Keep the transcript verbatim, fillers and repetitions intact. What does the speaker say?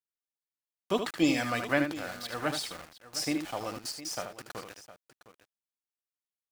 Book me and my grandparents a restaurant, Saint Helens, South Dakota.